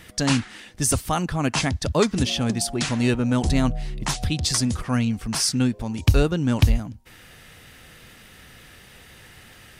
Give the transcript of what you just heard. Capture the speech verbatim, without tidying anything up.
This is a fun kind of track to open the show this week on the Urban Meltdown. It's Peaches and Cream from Snoop on the Urban Meltdown.